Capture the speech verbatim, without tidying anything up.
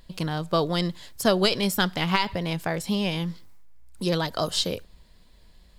thinking of. But when to witness something happening firsthand, you're like, oh shit.